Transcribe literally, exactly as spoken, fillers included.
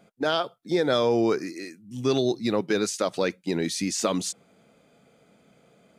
Now, you know, little, you know, bit of stuff like, you know, you see some